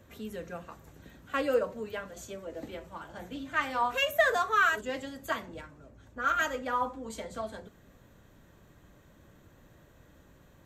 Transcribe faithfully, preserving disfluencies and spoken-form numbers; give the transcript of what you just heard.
披着就好。它又有不一样的纤维的变化了，很厉害哦。黑色的话，我觉得就是赞扬了，然后它的腰部显瘦程度。